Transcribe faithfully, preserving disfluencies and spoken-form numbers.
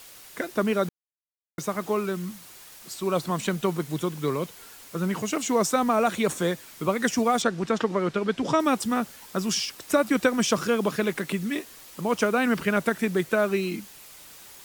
כן, תמיר אדם, בסך הכל עשו לעצמם שם טוב בקבוצות גדולות, אז אני חושב שהוא עשה מהלך יפה, וברגע שהוא ראה שהקבוצה שלו כבר יותר בטוחה מעצמה, אז הוא קצת יותר משחרר בחלק הקדמי, למרות שעדיין מבחינה טקטית בית"ר היא